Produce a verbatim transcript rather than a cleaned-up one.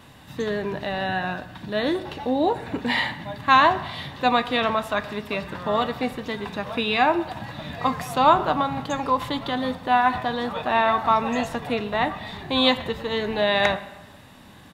fin eh, lake och här där man kan göra massa aktiviteter på. Det finns ett litet café också där man kan gå och fika lite, äta lite och bara mysa till det. En jättefin eh,